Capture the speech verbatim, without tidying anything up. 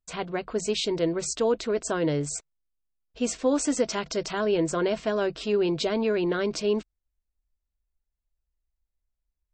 had requisitioned and restored to its owners. His forces attacked Italians on F L O Q in January nineteen